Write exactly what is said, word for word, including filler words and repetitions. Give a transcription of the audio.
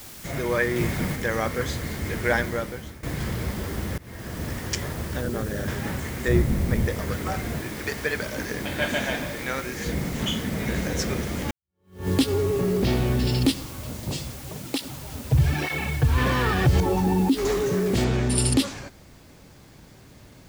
The way the rappers, the grime rappers, I don't know, they, they make the album a bit better, you know, this, that's good.